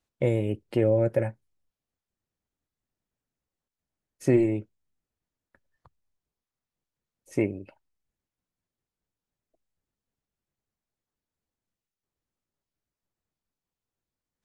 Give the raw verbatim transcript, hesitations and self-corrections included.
Eh, ¿qué otra? Sí, sí.